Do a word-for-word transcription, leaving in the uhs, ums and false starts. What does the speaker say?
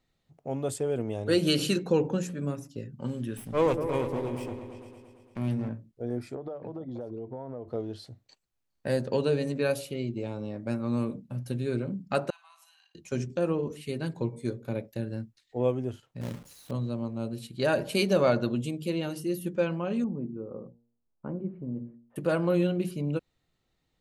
Onu da severim Ve yani. yeşil korkunç bir maske. Onu diyorsun. Evet, evet öyle bir şey. Aynen. Öyle bir şey. O da o da güzeldir. O ona da bakabilirsin. Evet, o da beni biraz şeydi yani. Ben onu hatırlıyorum. Hatta çocuklar o şeyden korkuyor, karakterden. Olabilir. Evet, son zamanlarda çık. Ya şey de vardı, bu Jim Carrey yanlış değil, Super Mario muydu? Hangi filmi? Super Mario'nun bir filmde.